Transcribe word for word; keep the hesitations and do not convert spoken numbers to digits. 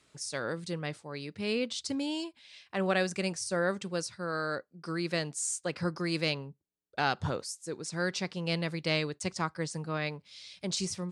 served in my For You page to me. And what I was getting served was her grievance, like her grieving uh, posts. It was her checking in every day with TikTokers and going, and she's from